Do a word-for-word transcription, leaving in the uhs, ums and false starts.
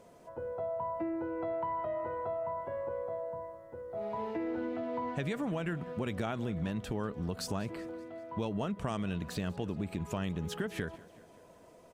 Have you ever wondered what a godly mentor looks like? Well, one prominent example that we can find in Scripture